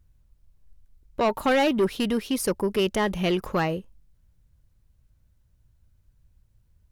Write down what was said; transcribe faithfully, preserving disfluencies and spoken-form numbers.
পখৰাই দোষী দোষী চকুকেইটা ঢেল খুৱাই